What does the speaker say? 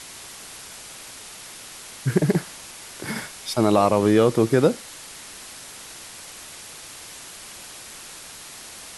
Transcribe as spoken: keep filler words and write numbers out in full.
عشان العربيات وكده.